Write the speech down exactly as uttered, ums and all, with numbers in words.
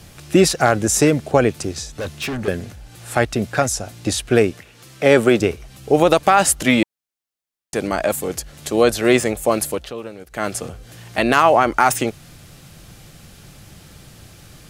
These are the same qualities that children fighting cancer display every day. Over the past three years, I did my effort towards raising funds for children with cancer, and now I'm asking